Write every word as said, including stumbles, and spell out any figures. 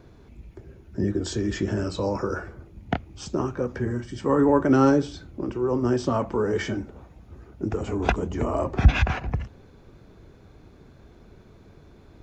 And you can see she has all her stock up here. She's very organized, runs a real nice operation, and does a real good job.